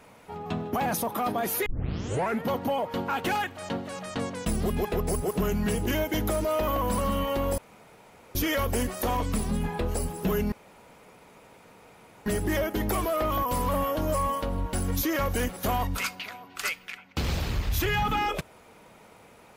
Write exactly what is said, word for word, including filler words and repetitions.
Why so come I see one popo again? When me baby come out, she a big talk. When me baby come out, she a big talk. She a